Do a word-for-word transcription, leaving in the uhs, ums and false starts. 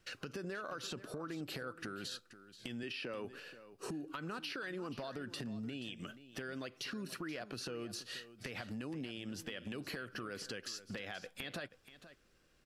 But then there are supporting characters in this show who I'm not sure anyone bothered to name. They're in like two, three episodes. They have no names. They have no characteristics. They have anti